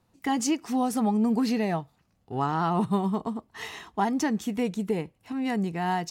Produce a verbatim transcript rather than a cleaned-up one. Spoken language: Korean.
까지 구워서 먹는 곳이래요. 와우. 완전 기대 기대. 현미 언니가